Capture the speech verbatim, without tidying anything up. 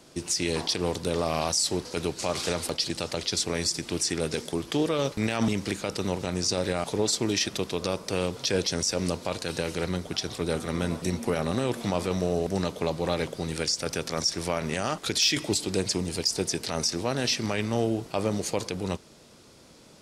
Celor de la Sud, pe de o parte, le-am facilitat accesul la instituțiile de cultură, ne-am implicat în organizarea crossului și totodată ceea ce înseamnă partea de agrement cu centrul de agrement din Poiana. Noi oricum avem o bună colaborare cu Universitatea Transilvania, cât și cu studenții Universității Transilvania și mai nou avem o foarte bună